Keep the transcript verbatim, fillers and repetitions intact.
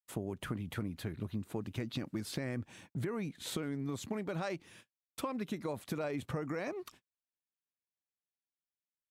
for twenty twenty-two. Looking forward to catching up with Sam very soon this morning. But hey, time to kick off today's program.